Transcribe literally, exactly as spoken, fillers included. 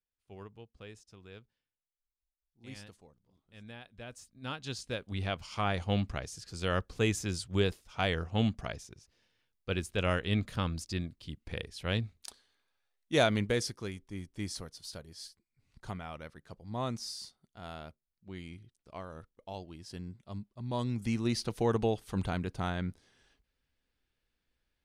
affordable place to live. Least and, affordable. And that that's not just that we have high home prices, because there are places with higher home prices, but it's that our incomes didn't keep pace, right? Yeah, I mean, basically, the, these sorts of studies come out every couple months. Uh, we are always in um, among the least affordable from time to time.